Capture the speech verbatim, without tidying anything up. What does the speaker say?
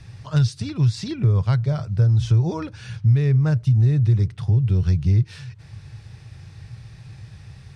Un style aussi, le raga dancehall, mais matinée d'électro, de reggae.